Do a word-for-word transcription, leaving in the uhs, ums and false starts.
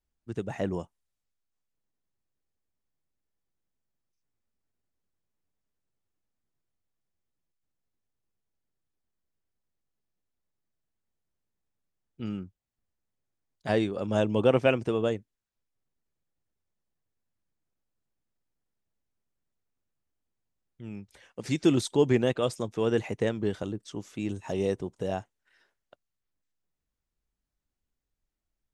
بتبقى حلوه. امم. ايوه، ما هي المجره فعلا بتبقى باينه. امم. في تلسكوب هناك اصلا في وادي الحيتان بيخليك تشوف فيه الحاجات وبتاع.